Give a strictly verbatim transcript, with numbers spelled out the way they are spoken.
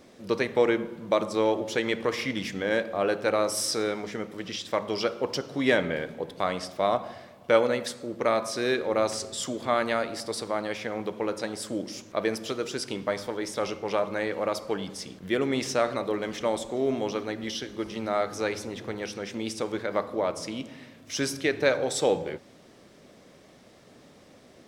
Do tej pory bardzo uprzejmie prosiliśmy, ale teraz musimy powiedzieć twardo, że oczekujemy od państwa pełnej współpracy oraz słuchania i stosowania się do poleceń służb, a więc przede wszystkim Państwowej Straży Pożarnej oraz Policji. W wielu miejscach na Dolnym Śląsku może w najbliższych godzinach zaistnieć konieczność miejscowych ewakuacji. Wszystkie te osoby,